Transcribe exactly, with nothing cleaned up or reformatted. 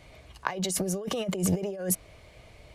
I just was looking at these videos